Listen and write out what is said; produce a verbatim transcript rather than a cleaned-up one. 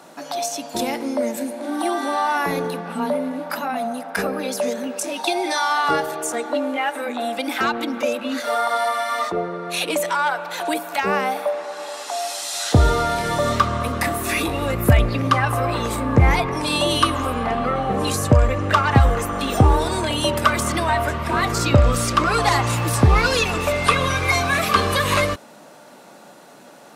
I guess you're getting everything you want. You bought a new car and your career's really taking off. It's like we never even happened, baby. Is up with that? And good for you, it's like you never even met me. Remember when you swore to God I was the only person who ever got you? Well, screw that, screw you. You will never have to hurt.